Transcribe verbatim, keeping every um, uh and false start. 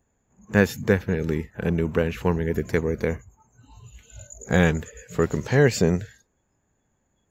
That's definitely a new branch forming at the tip right there. And for comparison,